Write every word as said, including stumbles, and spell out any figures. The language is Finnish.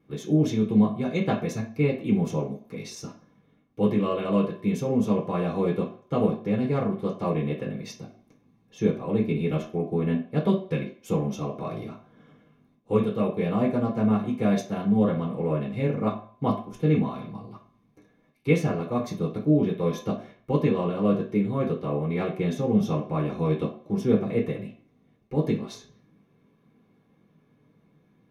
uusiutuma ja etäpesäkkeet imusolmukkeissa. Potilaalle aloitettiin solunsalpaajahoito tavoitteena jarruttaa taudin etenemistä. Syöpä olikin hidaskulkuinen ja totteli solunsalpaajia. Hoitotaukojen aikana tämä ikäistään nuoremman oloinen herra matkusteli maailmalla. Kesällä kaksituhattakuusitoista potilaalle aloitettiin hoitotauon jälkeen solunsalpaajahoito, kun syöpä eteni. Potilas